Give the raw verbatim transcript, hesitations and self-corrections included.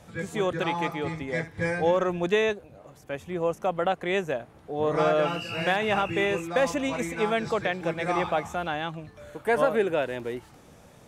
किसी और तरीके की होती है। और मुझे स्पेशली हॉर्स का बड़ा क्रेज़ है और मैं यहाँ पे स्पेशली इस इवेंट को अटेंड करने के लिए पाकिस्तान आया हूँ। तो कैसा फील कर रहे हैं भाई?